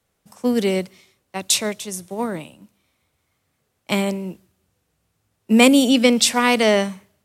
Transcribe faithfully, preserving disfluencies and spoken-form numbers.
concluded that church is boring. And many even try to